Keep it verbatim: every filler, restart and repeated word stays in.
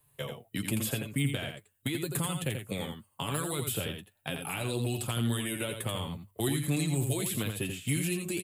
You can send feedback via the contact form on our website at i love old time radio dot com, or you can leave a voice message using the